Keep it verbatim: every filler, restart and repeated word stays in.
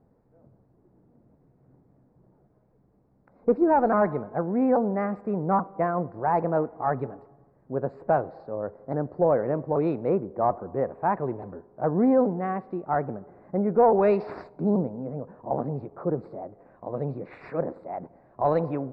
If you have an argument, a real nasty, knock-down, drag-em-out argument with a spouse or an employer, an employee, maybe, God forbid, a faculty member, a real nasty argument, and you go away steaming, you think, all the things you could have said, all the things you should have said, all the things you